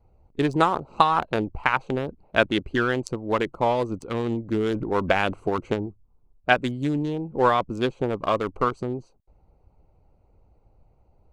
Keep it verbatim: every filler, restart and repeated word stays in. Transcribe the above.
It is not hot and passionate at the appearance of what it calls its own good or bad fortune, at the union or opposition of other persons.